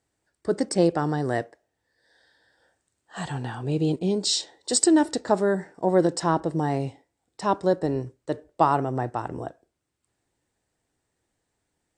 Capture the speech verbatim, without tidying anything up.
Put the tape on my lip, I don't know, maybe an inch, just enough to cover over the top of my top lip and the bottom of my bottom lip.